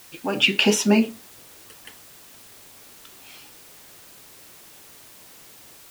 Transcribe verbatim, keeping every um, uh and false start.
Won't you kiss me?